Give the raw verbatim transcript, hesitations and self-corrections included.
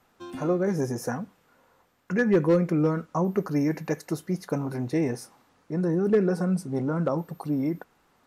Hello guys, this is Sam. Today we are going to learn how to create text-to-speech converter in J S. In the earlier lessons, we learned how to create